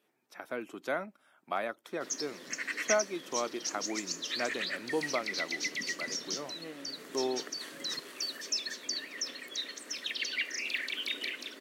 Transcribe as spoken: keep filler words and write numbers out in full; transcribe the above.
자살 조장, 마약 투약 등 최악의 조합이 다 모인 진화된 엠번방이라고 말했고요. 네. 또